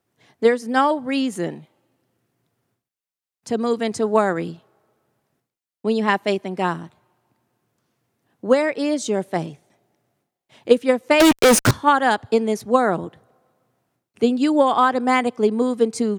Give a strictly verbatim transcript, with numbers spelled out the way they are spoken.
There's no reason to move into worry when you have faith in God. Where is your faith? If your faith is caught up in this world, then you will automatically move into